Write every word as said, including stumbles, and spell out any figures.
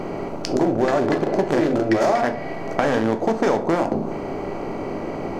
이건 뭐야? 이것도 코스에 있는 거야? 아니, 아니, 이거 코스에 없고요.